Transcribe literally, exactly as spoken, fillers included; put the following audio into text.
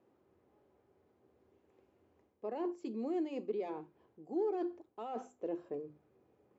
парад седьмое ноября город астрахань.